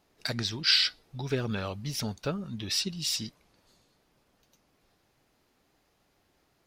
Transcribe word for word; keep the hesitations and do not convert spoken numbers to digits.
Agzouch, gouverneur byzantin de Cilicie.